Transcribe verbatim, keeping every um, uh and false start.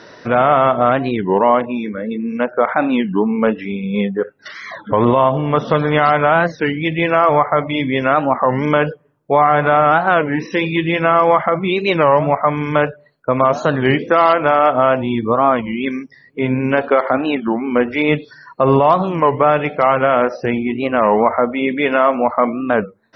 وعلى آل إبراهيم إنك حميد مجيد. اللهم صل على سيدنا وحبيبنا محمد وعلى آل سيدنا وحبيبنا محمد كما صليت على آل إبراهيم إنك حميد مجيد. اللهم بارك على سيدنا وحبيبنا محمد